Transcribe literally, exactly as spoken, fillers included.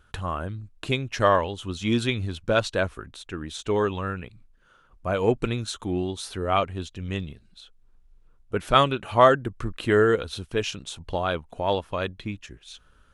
time, King Charles was using his best efforts to restore learning by opening schools throughout his dominions, but found it hard to procure a sufficient supply of qualified teachers.